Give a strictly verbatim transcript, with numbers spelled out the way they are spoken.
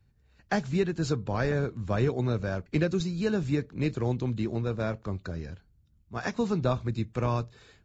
Ek weet dit is 'n baie wye onderwerp en dat ons die hele week net rondom die onderwerp kan kuier. Maar ek wil vandag met u praat